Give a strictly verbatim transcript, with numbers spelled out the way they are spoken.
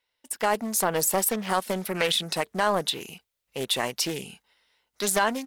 It's guidance on assessing health information technology, H I T, designing